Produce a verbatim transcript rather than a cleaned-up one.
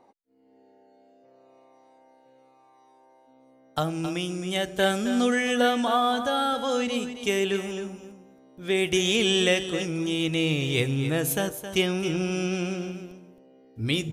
അമ്മിഞ്ഞ തന്നുള്ള മാതാവൊരിക്കലും വെടിയില്ല കുഞ്ഞിനെ എന്ന സത്യം